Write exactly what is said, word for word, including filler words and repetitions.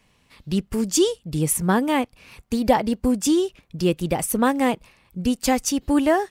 Dipuji, dia semangat. Tidak dipuji, dia tidak semangat. Dicaci pula,